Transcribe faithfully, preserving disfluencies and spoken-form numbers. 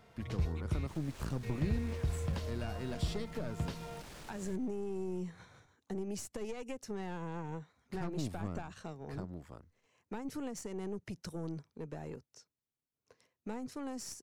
פתרון? איך אנחנו מתחברים אל, אל השקע הזה? אז אני, אני מסתייגת מה, כמובן, מהמשפט האחרון. כמובן. מיינדפולנס איננו פתרון לבעיות. מיינדפולנס